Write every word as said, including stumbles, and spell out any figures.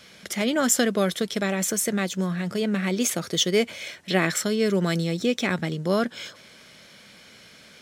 ترین آثار بارتوک که بر اساس مجموعه آهنگ‌های محلی ساخته شده، رقص‌های رومانیاییه که اولین بار